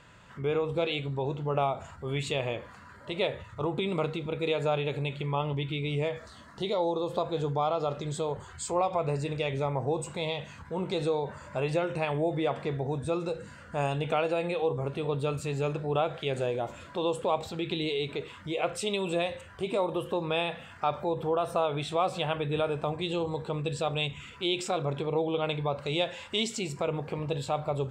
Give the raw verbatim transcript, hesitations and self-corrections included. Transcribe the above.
बेरोजगारी एक बहुत बड़ा विषय है। ठीक है, रूटीन भर्ती प्रक्रिया जारी रखने की मांग भी की गई है। ठीक है, और दोस्तों आपके जो बारह हज़ार तीन सौ सोलह पद हैं जिनके एग्ज़ाम हो चुके हैं उनके जो रिजल्ट हैं वो भी आपके बहुत जल्द निकाले जाएंगे और भर्तियों को जल्द से जल्द पूरा किया जाएगा। तो दोस्तों आप सभी के लिए एक ये अच्छी न्यूज़ है। ठीक है, और दोस्तों मैं आपको थोड़ा सा विश्वास यहाँ पे दिला देता हूँ कि जो मुख्यमंत्री साहब ने एक साल भर्तियों पर रोक लगाने की बात कही है, इस चीज़ पर मुख्यमंत्री साहब का जो